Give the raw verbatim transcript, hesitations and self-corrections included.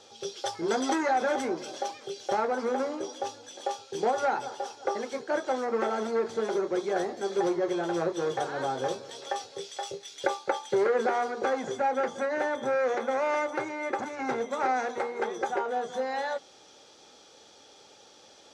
नंदी यादव जी पावन भूमि मोर्रा इनके कर कमलों द्वारा भी एक सौ एक रुपया है। नंदू भैया के लाने बहुत बहुत धन्यवाद है। सबसे बोलो मीठी बानी सबसे